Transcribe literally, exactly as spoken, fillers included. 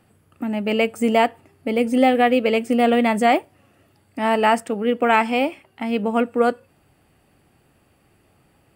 মানে বেলেগ জিলাত বেলেগ জিলাৰ গাড়ী বেলেগ জিলালৈ নাযায় লাষ্ট ধুবুৰীৰ পৰা আহে আহি বহলপুৰত